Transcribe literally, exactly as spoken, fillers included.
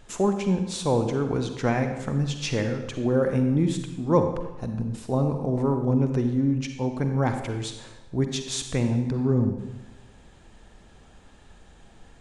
Fortunate soldier was dragged from his chair to where a noosed rope had been flung over one of the huge oaken rafters which spanned the room.